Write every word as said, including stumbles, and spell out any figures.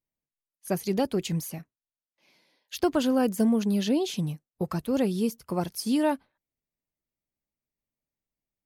Сосредоточимся. Что пожелать замужней женщине, у которой есть квартира,